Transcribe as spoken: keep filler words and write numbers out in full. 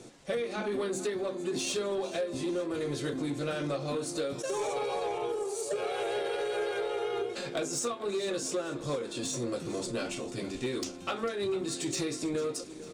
Hey, happy Wednesday, welcome to the show. As you know, my name is Rick Leaf and I'm the host of As a sommelier and a slam poet, it just seemed like the most natural thing to do. I'm writing industry tasting notes